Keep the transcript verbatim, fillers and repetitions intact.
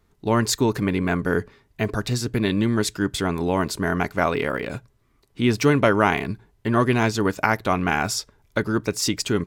Lawrence School Committee member, and participant in numerous groups around the Lawrence-Merrimack Valley area. He is joined by Ryan, an organizer with Act en Masse, a group that seeks to